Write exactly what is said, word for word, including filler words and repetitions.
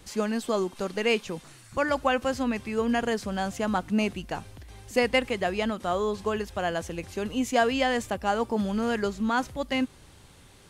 en su aductor derecho, por lo cual fue sometido a una resonancia magnética. Setter, que ya había anotado dos goles para la selección y se había destacado como uno de los más potentes